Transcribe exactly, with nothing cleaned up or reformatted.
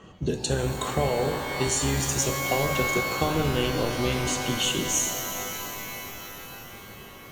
The term "kraul" is used as a part of the common name of many species.